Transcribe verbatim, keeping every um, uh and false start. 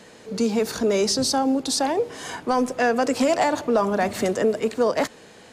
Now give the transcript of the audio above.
Die heeft genezen zou moeten zijn. Want uh, wat ik heel erg belangrijk vind, en ik wil echt